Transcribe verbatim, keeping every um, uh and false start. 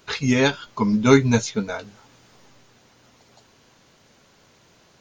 prière comme deuil national.